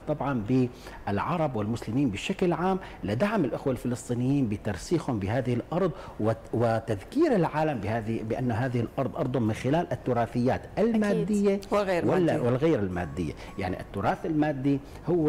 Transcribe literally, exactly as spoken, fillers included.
طبعا بالعرب والمسلمين بشكل عام لدعم الأخوة الفلسطينيين بترسيخهم بهذه الأرض وتذكير العالم بهذه بأن هذه الأرض أرض من خلال التراثيات المادية والغير المادية. يعني التراث المادي هو